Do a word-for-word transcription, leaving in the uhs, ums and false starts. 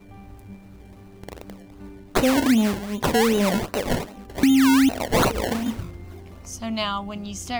So now when you start